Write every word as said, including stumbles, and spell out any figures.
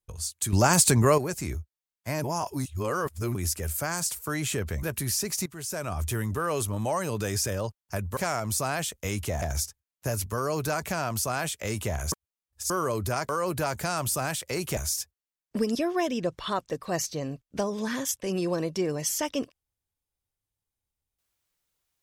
to last and grow with you. And while we always get fast, free shipping, up to sixty percent off during Burrow's Memorial Day sale at burrow.com slash ACAST. That's burrow.com slash ACAST. burrow.com slash ACAST. When you're ready to pop the question, the last thing you want to do is second